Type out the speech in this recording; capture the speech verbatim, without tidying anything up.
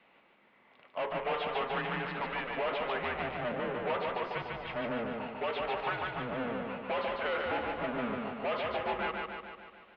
I'm watching my dreams come in, watching my haters move, watching my sisters move, watching my friends move, watching Taz move, watching my women.